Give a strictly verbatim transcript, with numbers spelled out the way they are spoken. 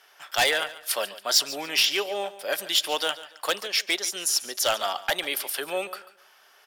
Reihe von Masamune Shirow veröffentlicht wurde, konnte spätestens mit seiner Anime-Verfilmung